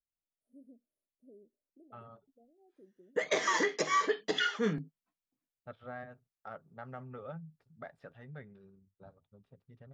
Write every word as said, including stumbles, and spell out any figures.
Thì lúc mà Ờ. chắc chắn á, thì chúng ta Thật ra, ờ, năm năm nữa bạn sẽ thấy mình là một người như thế nào?